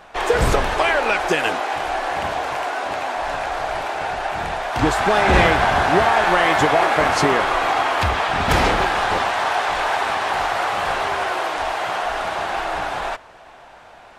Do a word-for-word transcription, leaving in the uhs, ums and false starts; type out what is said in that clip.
There's some fire left in him. Displaying a wide range of offense here.